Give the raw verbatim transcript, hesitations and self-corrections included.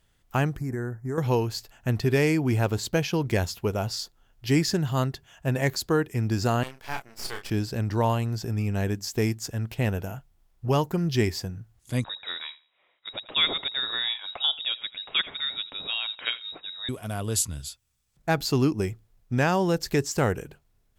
I'm Peter, your host, and today we have a special guest with us, Jason Hunt, an expert in design patent searches and drawings in the United States and Canada. Welcome, Jason. Thank you. And our listeners. Absolutely. Now let's get started.